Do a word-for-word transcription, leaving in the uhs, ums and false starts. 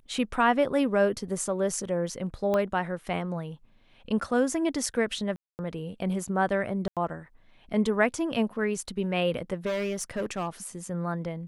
She privately wrote to the solicitors employed by her family, enclosing a description of Dermody and his mother and daughter, and directing inquiries to be made at the various coach offices in London.